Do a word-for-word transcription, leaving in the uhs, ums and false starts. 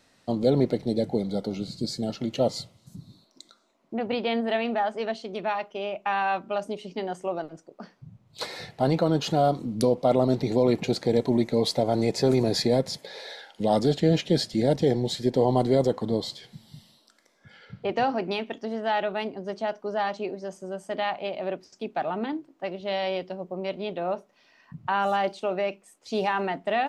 Vám veľmi pekne ďakujem za to, že ste si našli čas. Dobrý deň, zdravím vás i vaše diváky a vlastne všechny na Slovensku. Pani Konečná, do parlamentných volieb v Českej republike ostáva necelý mesiac. Vládzete ešte? Stíhate? Musíte toho mať viac ako dosť. Je to hodně, protože zároveň od začátku září už zase zasedá i Evropský parlament, takže je toho poměrně dost, ale člověk stříhá metr